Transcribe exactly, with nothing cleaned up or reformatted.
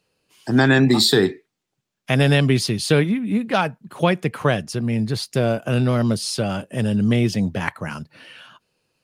And then N B C. And then N B C. So you you got quite the creds. I mean, just uh, an enormous uh, and an amazing background.